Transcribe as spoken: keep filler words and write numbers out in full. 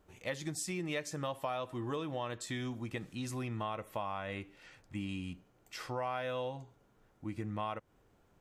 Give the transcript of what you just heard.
As you can see in the X M L file, if we really wanted to, we can easily modify the trial. We can modify